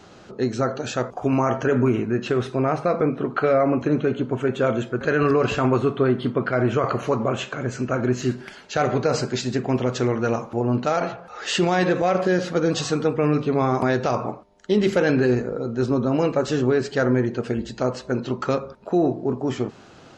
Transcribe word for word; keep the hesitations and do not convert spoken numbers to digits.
Exact așa cum ar trebui. De ce eu spun asta? Pentru că am întâlnit o echipă F C Argeș pe terenul lor și am văzut o echipă care joacă fotbal și care sunt agresivi și ar putea să câștige contra celor de la Voluntari. Și mai departe să vedem ce se întâmplă în ultima etapă. Indiferent de deznodământ, acești băieți chiar merită felicitați pentru că cu urcușul